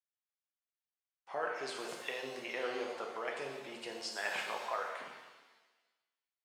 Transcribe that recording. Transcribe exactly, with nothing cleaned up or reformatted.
Part is within the area of the Brecon Beacons National Park.